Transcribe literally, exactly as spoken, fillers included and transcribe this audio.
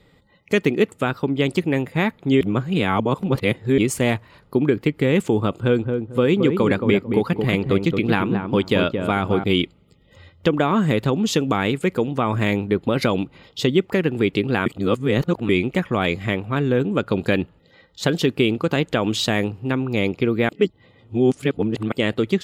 Các tiện ích và không gian chức năng khác như máy ảo bóng và thẻ hư xe cũng được thiết kế phù hợp hơn với nhu cầu đặc biệt của khách hàng tổ chức triển lãm, hội chợ và hội nghị. Trong đó, hệ thống sân bãi với cổng vào hàng được mở rộng sẽ giúp các đơn vị triển lãm ngửa về thuốc chuyển các loại hàng hóa lớn và cồng kềnh. Sảnh sự kiện có tải trọng sàn năm nghìn ki lô gam, nguồn phép nhà tổ chức